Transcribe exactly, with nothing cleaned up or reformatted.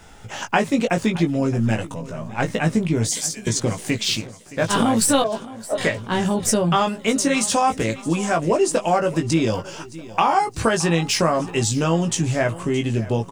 I think I think you're more than medical, though. I, th- I think you're it's going to fix you. That's what I hope I so. Okay. I hope so. Um, in today's topic, we have what is the art of the deal? Our President Trump is known to have created a book